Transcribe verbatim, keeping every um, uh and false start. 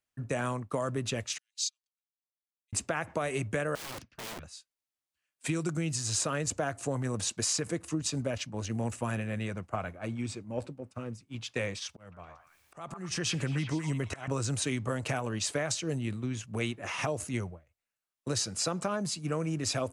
down garbage extras. It's backed by a better promise. Field of Greens is a science-backed formula of specific fruits and vegetables you won't find in any other product. I use it multiple times each day. I swear by it. Proper nutrition can reboot your metabolism so you burn calories faster and you lose weight a healthier way. Listen, sometimes you don't eat as healthy